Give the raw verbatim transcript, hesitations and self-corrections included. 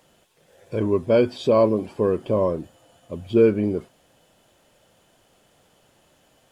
They were both silent for a time, observing the